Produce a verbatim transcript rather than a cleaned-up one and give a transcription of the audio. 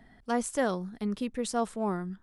Lie still and keep yourself warm.